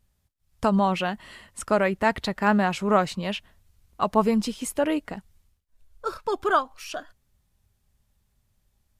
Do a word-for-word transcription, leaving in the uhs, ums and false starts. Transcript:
To może, skoro i tak czekamy, aż urośniesz, opowiem ci historyjkę. Ach, poproszę.